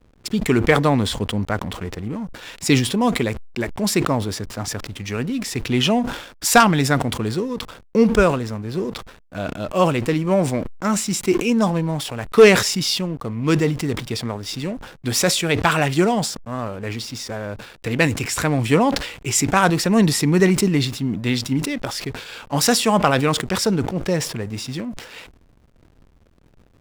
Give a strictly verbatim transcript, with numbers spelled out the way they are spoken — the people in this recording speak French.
explique que le perdant ne se retourne pas contre les talibans, c'est justement que la, la conséquence de cette incertitude juridique, c'est que les gens s'arment les uns contre les autres, ont peur les uns des autres. Euh, or, les talibans vont insister énormément sur la coercition comme modalité d'application de leurs décisions, de s'assurer par la violence. Hein, la justice euh, talibane est extrêmement violente, et c'est paradoxalement une de ses modalités de, légitim- de légitimité, parce qu'en s'assurant par la violence que personne ne conteste la décision,